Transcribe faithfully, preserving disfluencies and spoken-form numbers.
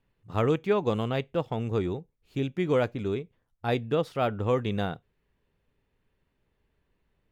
ভাৰতীয় গণনাট্য সংঘয়ো শিল্পীগৰাকীলৈ আদ্য শ্ৰাদ্ধৰ দিনা